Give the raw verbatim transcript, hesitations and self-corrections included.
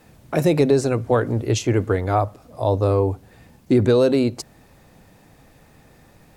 I think it is an important issue to bring up, although the ability to